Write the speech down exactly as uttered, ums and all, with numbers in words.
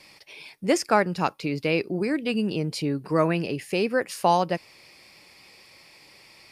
This Garden Talk Tuesday, we're digging into growing a favorite fall decoration